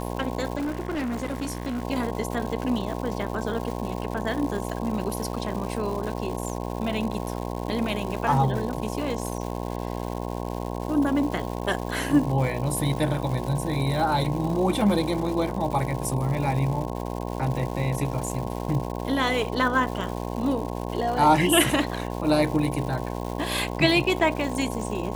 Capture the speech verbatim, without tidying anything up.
ahorita tengo que ponerme a hacer oficio, tengo que dejar de estar deprimida, pues ya pasó lo que tenía que pasar, entonces a mí me gusta escuchar mucho lo que es merenguito. El merengue para Ah, hacer el bueno. oficio es fundamental. Bueno, sí, te recomiendo enseguida. Hay muchos merengues muy buenos como para que te suban el ánimo ante esta situación. La de la vaca, mu, la vaca. Ay, sí. O la de Culiquitaca. Culiquitaca, sí, sí, sí,